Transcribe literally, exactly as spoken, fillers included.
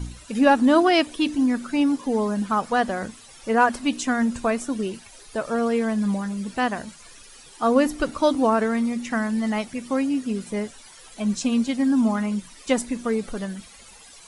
If you have no way of keeping your cream cool in hot weather, it ought to be churned twice a week, the earlier in the morning the better. Always put cold water in your churn the night before you use it, and change it in the morning just before you put in